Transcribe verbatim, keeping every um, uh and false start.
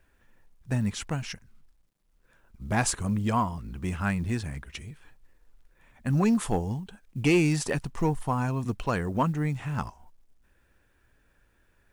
then expression. Bascom yawned behind his handkerchief, and Wingfold gazed at the profile of the player, wondering how.